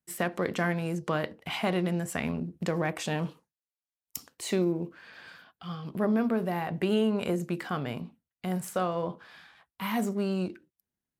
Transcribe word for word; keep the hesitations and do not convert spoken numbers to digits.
separate journeys, but headed in the same direction, to um, remember that being is becoming. And so as we